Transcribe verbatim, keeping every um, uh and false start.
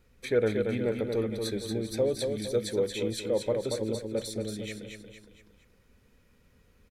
religijna, katolicyzmu i cała cywilizacja łacińska oparte są na personalizmie.